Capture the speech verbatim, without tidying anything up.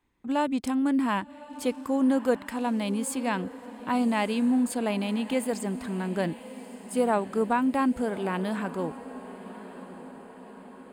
अब्ला बिथांमोनहा चेकखौ नोगोद खालामनायनि सिगां आयेनारि मुं सोलायनायनि गेजेरजों थांनांगोन, जेराव गोबां दानफोर लानो हागौ।